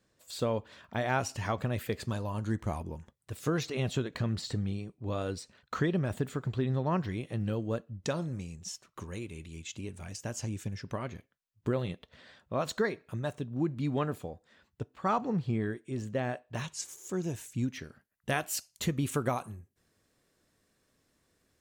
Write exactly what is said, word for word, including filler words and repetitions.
So I asked, how can I fix my laundry problem? The first answer that comes to me was create a method for completing the laundry and know what done means. Great A D H D advice. That's how you finish a project. Brilliant. Well, that's great. A method would be wonderful. The problem here is that that's for the future. That's to be forgotten.